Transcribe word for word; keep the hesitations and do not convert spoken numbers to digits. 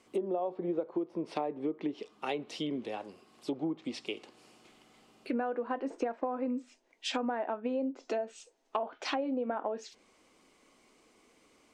im Laufe dieser kurzen Zeit wirklich ein Team werden, so gut wie es geht. Genau, du hattest ja vorhin schon mal erwähnt, dass auch Teilnehmer aus